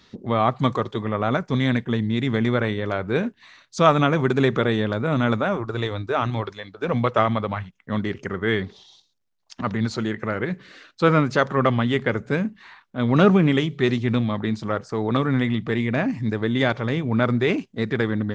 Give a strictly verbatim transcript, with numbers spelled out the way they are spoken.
ஆத்ம கருத்துக்களால துணை அணுக்களை மீறி வெளிவர இயலாது. ஸோ அதனால விடுதலை பெற இயலாது. அதனாலதான் விடுதலை வந்து ஆன்ம விடுதலை என்பது ரொம்ப தாமதமாகி கொண்டிருக்கிறது அப்படின்னு சொல்லியிருக்கிறாரு. ஸோ அது அந்த சாப்டரோட மைய கருத்து. உணர்வு நிலை பெருகிடும் அப்படின்னு சொல்றாரு. ஸோ உணர்வு நிலைகள் பெருகிட இந்த வெள்ளி ஆற்றலை உணர்ந்தே ஏற்றிட வேண்டும்